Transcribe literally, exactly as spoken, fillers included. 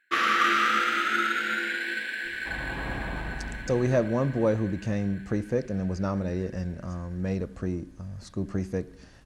So we had one boy who became prefect and then was nominated and um, made a pre, uh, school prefect